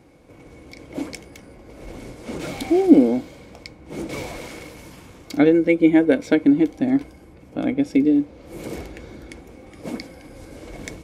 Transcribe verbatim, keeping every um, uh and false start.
Ooh. I didn't think he had that second hit there, but I guess he did.